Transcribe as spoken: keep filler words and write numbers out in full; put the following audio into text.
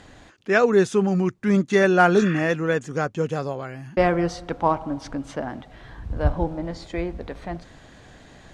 တရားဥပဒေစိုးမိုးမှုတွင်ကျယ်လာလိမ့်မယ်လို့လည်းသူကပြောကြားသွားပါတယ် Various departments concerned, the Home Ministry, the Defense